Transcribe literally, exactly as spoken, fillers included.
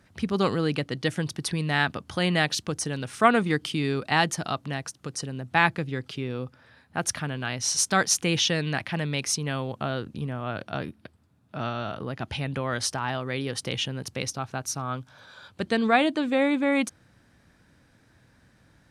People don't really get the difference between that, but play next puts it in the front of your cue. Add to up next puts it in the back of your cue. That's kind of nice. Start station, that kind of makes, you know, a, you know, a, a Uh, like a Pandora-style radio station that's based off that song. But then right at the very, very